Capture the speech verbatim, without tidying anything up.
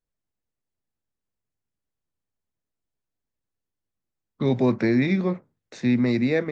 Como te digo, si me iría,